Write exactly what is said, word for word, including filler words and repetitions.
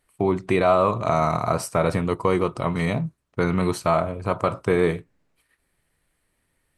full tirado a, a estar haciendo código toda mi vida. Entonces me gustaba esa parte de,